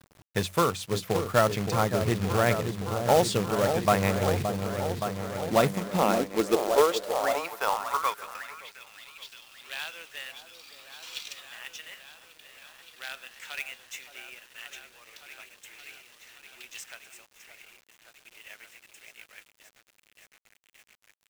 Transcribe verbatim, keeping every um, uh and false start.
His first was for Crouching Tiger, Hidden Dragon, also directed by Ang Lee. Life of Pi was the first three D film for both of them. Rather than imagine it, rather than cutting it in two D and imagining what it would be like in three D, we just cut the film in three D. We did everything in three D right from the start.